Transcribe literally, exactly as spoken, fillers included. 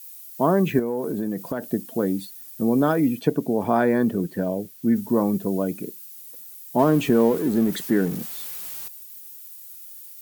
Orange Hill is an eclectic place, and while not your typical high-end hotel, we've grown to like it. Orange Hill is an experience.